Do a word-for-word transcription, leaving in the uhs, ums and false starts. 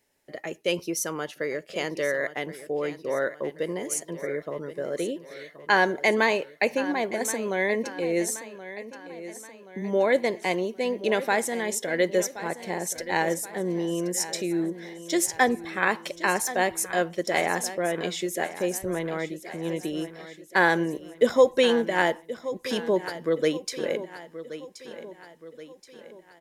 I thank you so much for your candor so and for your, your openness and, and for your vulnerability. Um, and my, I think um, my lesson my, learned uh, is, learned is more than anything, you know, Faiza and I started this podcast as a means to just unpack aspects of the diaspora and issues that face the minority community, um, hoping that people could relate to it.